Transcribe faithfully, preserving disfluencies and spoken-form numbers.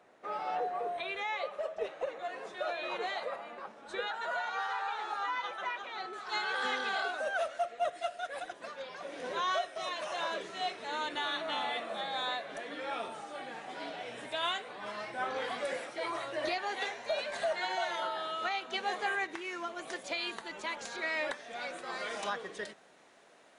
Eat it! You gotta chew it. Eat it! Chew it for thirty seconds! thirty seconds! thirty seconds! Five, five, five, six. Oh, not there. Alright. Is it gone? Give us a uh, Wait, give us a review. What was the taste, the texture? Like a chicken.